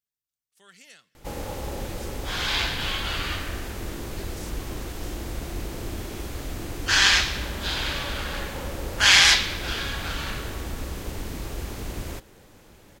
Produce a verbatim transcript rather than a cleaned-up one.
For him.